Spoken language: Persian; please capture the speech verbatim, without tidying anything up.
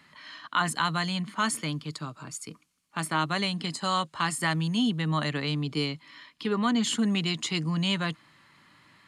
از اولین فصل این کتاب هستیم. فصل اول این کتاب پس زمینه‌ای به ما ارائه میده که به ما نشون میده چگونه و